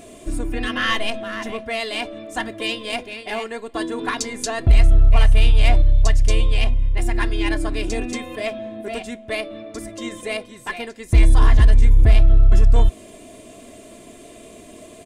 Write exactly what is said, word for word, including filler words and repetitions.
Eu sofri na maré, tipo Pelé, sabe quem é? É o nego Todd, o camisa dez. Fala quem é, pode quem é. Nessa caminhada só guerreiro de fé. Eu tô de pé, por se quiser. Pra quem não quiser, só rajada de fé. Hoje eu tô